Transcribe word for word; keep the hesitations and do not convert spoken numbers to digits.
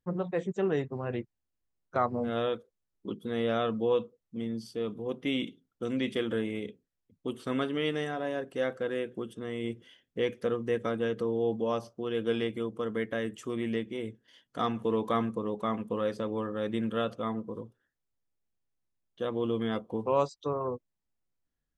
मतलब कैसी चल रही है तुम्हारी काम वाम? यार कुछ नहीं यार, बहुत मीन्स बहुत ही गंदी चल रही है। कुछ समझ में ही नहीं आ रहा यार, क्या करे कुछ नहीं। एक तरफ देखा जाए तो वो बॉस पूरे गले के ऊपर बैठा है छुरी लेके, काम करो काम करो काम करो ऐसा बोल रहा है, दिन रात काम करो। क्या बोलूं मैं आपको। बॉस तो